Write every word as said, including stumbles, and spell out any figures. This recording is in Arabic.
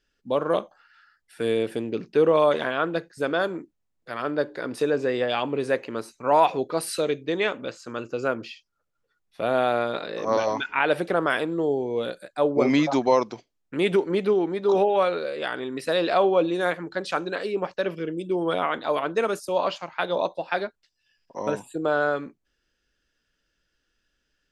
بره، في في انجلترا. يعني عندك زمان كان عندك امثله زي عمرو زكي مثلا، راح وكسر الدنيا بس ما التزمش. ف اه على فكره مع انه اول ما وميدو برضو. ميدو ميدو ميدو هو يعني المثال الاول لينا. احنا ما كانش عندنا اي محترف غير ميدو يعني، او عندنا بس هو اشهر حاجه واقوى حاجه. اه بس ما